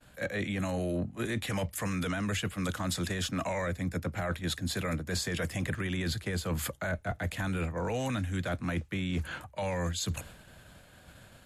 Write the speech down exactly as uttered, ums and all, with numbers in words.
uh, you know, it came up from the membership, from the consultation, or I think that the party is considering at this stage. I think it really is a case of a, a candidate of our own and who that might be, or support